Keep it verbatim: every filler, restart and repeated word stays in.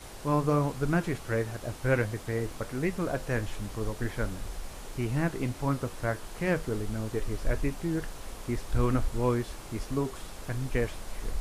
Although the magistrate had apparently paid but little attention to the fisherman, he had in point of fact carefully noted his attitude, his tone of voice, his looks and gesture.